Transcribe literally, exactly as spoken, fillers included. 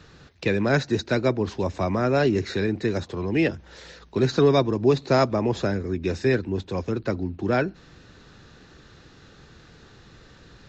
que además destaca por su afamada y excelente gastronomía. Con esta nueva propuesta vamos a enriquecer nuestra oferta cultural